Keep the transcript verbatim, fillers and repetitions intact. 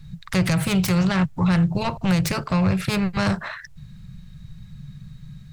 Kể cả phim chiếu rạp của Hàn Quốc ngày trước có cái phim uh,